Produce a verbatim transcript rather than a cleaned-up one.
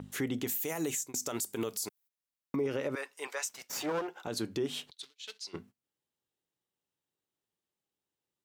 für die gefährlichsten Stunts benutzen, um ihre Investition, also dich, zu beschützen.